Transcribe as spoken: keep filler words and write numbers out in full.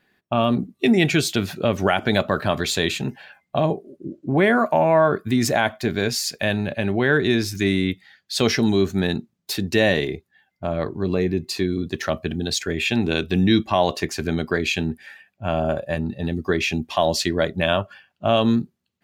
Um, in the interest of, of wrapping up our conversation, uh, where are these activists and, and where is the social movement today uh, related to the Trump administration, the, the new politics of immigration uh, and, and immigration policy right now? Um,